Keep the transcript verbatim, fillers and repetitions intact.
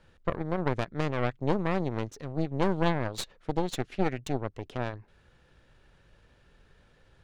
But remember that men erect new monuments and leave new laurels for those who fear to do what they can.